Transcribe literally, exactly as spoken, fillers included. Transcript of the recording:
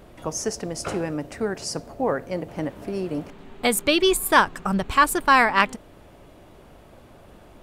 The system is too immature to support independent feeding. As babies suck on the Pacifier Act,